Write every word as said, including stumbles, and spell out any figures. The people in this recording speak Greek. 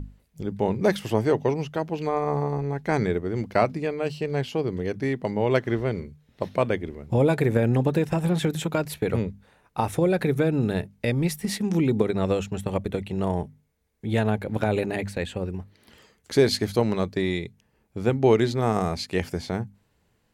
Λοιπόν, εντάξει, προσπαθεί ο κόσμος κάπως να, να κάνει, ρε παιδί μου, κάτι για να έχει ένα εισόδημα. Γιατί είπαμε, όλα ακριβένουν. Τα πάντα ακριβένουν. Όλα ακριβένουν, οπότε θα ήθελα να σε ρωτήσω κάτι, Σπύρο. Mm. Αφού όλα ακριβένουν, εμείς τι συμβουλή μπορεί να δώσουμε στο αγαπητό κοινό για να βγάλει ένα έξτρα εισόδημα? Ξέρεις, σκεφτόμουν ότι δεν μπορείς να σκέφτεσαι